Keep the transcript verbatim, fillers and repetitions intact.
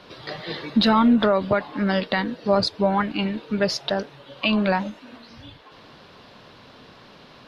John Robert Milton was born in Bristol, England.